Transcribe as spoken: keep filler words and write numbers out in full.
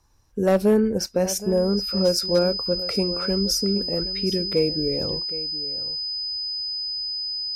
Levin is best known for his work with King Crimson and Peter Gabriel.